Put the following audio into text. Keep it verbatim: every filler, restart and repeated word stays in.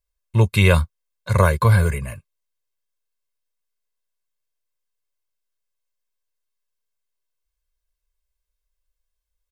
Lukija Raiko Häyrinen.